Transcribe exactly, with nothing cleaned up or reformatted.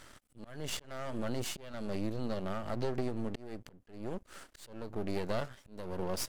மனுஷனா மனுஷியா நம்ம இருந்தோம்னா அதோடைய முடிவை பற்றியும் சொல்லக்கூடியதா இந்த ஒரு வசனம்.